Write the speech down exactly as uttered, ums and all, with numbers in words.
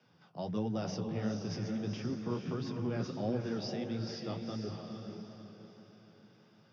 Although less apparent, this is even true for a person who has all their savings stuffed under